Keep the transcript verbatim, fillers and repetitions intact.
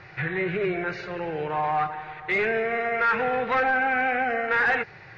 أهله مسرورا إنه ظن أن